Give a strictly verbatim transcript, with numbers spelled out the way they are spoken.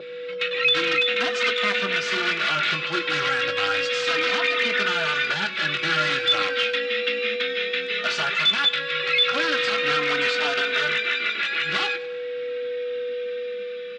The nuts that fall from the ceiling are completely randomized, so you have to keep an eye on that and be ready to dodge. Aside from that, clearance under when you slide under. Yep.